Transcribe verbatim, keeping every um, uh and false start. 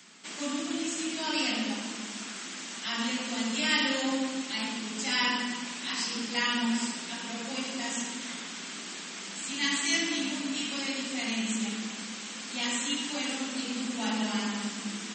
con un principio abierto, abierto al diálogo, a escuchar, a reclamos, a propuestas, sin hacer ningún tipo de diferencia. Y así fueron estos cuatro años.